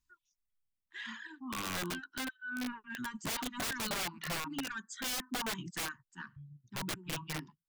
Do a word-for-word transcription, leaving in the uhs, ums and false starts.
อ๋อเออเราจะต้องลองทำมีรสชาติหน่อยจ้ะจ้ะเรามาคุยกัน